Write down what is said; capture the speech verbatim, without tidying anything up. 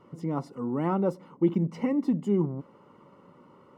us around us, we can tend to do